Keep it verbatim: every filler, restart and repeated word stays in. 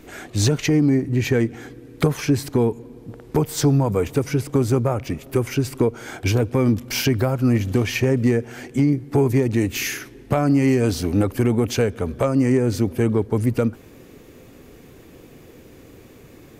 Zechciejmy dzisiaj to wszystko podsumować, to wszystko zobaczyć, to wszystko, że tak powiem, przygarnąć do siebie i powiedzieć: Panie Jezu, na którego czekam, Panie Jezu, którego powitam.